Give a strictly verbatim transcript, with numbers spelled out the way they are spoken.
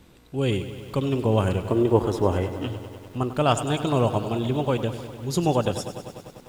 oui comme ni nga ko waxee rek comme ni ko xës waxee man classe nekk na loo xam man li ma koy def musuma ko def sax